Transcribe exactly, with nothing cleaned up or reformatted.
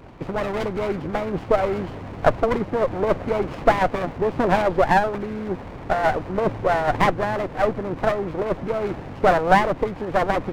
It's one of Renegade's mainstays, a forty foot lift gate stopper. This one has your all new uh, lift, uh, hydraulic open and close lift gate. It's got a lot of features I like to